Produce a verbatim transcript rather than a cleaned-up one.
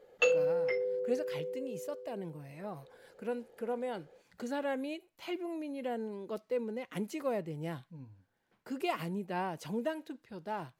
그래서 갈등이 있었다는 거예요. 그런 그러면 그 사람이 탈북민이라는 것 때문에 안 찍어야 되냐? 음. 그게 아니다. 정당 투표다.